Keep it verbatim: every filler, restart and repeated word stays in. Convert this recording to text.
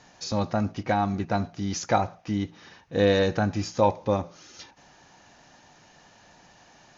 sono tanti cambi, tanti scatti, eh, tanti stop.